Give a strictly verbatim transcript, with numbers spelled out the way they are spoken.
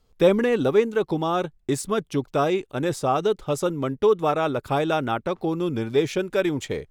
તેમણે લવેન્દ્ર કુમાર, ઇસ્મત ચુગતાઈ અને સઆદત હસન મંટો દ્વારા લખાયેલા નાટકોનું નિર્દેશન કર્યું છે.